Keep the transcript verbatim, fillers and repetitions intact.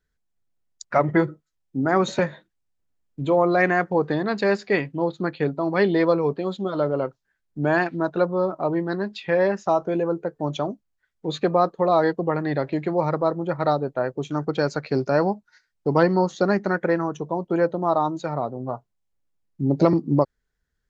कंप्यू मैं उससे, जो ऑनलाइन ऐप होते हैं ना चेस के, मैं उसमें खेलता हूँ भाई। लेवल होते हैं उसमें अलग अलग। मैं मतलब अभी मैंने छः सातवें लेवल तक पहुंचा हूँ। उसके बाद थोड़ा आगे को बढ़ नहीं रहा, क्योंकि वो हर बार मुझे हरा देता है, कुछ ना कुछ ऐसा खेलता है वो। तो भाई मैं उससे ना इतना ट्रेन हो चुका हूँ, तुझे तो मैं आराम से हरा दूंगा। मतलब